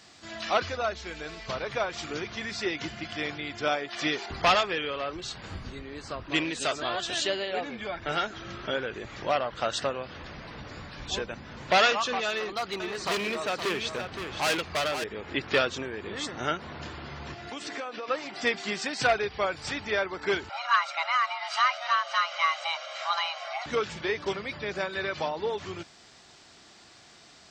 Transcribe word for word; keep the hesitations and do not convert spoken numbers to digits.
Arkadaşlarının para karşılığı kiliseye gittiklerini iddia etti. Para veriyorlarmış. Dinini satmak. Dinini satmak. Öyle diyor arkadaşlar. Öyle diyor. Var arkadaşlar var. Şeyden. Para için yani dinini, dinini satıyor işte. Aylık para veriyor. İhtiyacını veriyor işte. Hı? Bu skandala ilk tepki ise Saadet Partisi Diyarbakır. Başkanı Ali Rıza Güran'dan geldi. Olayın büyük ölçüde ekonomik nedenlere bağlı olduğunu